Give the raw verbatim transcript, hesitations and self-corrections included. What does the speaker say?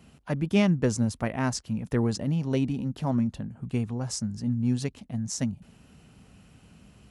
I began business by asking if there was any lady in Kilmington who gave lessons in music and singing.